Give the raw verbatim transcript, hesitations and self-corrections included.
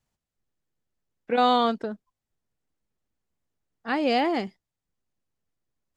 Pronto. Ah, é?